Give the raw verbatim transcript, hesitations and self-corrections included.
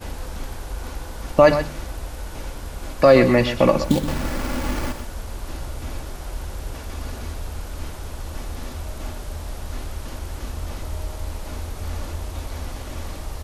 طيب طيب ماشي خلاص.